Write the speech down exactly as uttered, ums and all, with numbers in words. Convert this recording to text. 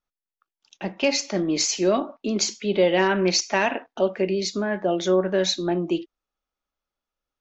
Aquesta missió inspirarà més tard el carisma dels ordes mendicants.